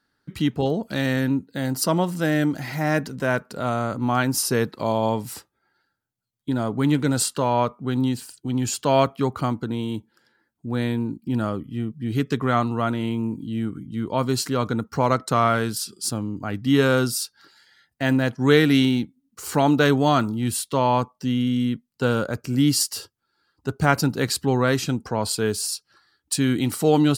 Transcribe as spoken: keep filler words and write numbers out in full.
people, and and some of them had that uh, mindset of, you know, when you're going to start, when you th- when you start your company, when you know you you hit the ground running, you you obviously are going to productize some ideas, and that really from day one you start the the at least the patent exploration process to inform your